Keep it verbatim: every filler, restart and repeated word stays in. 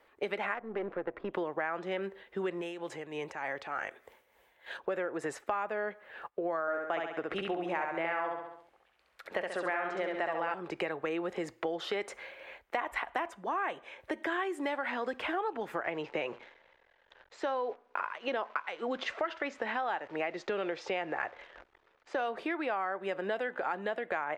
if it hadn't been for the people around him who enabled him the entire time. Whether it was his father or like the people we have now that surround him that allow him to get away with his bullshit, that's that's why. The guy's never held accountable for anything. So, uh, you know, I, which frustrates the hell out of me. I just don't understand that. So here we are. We have another another guy,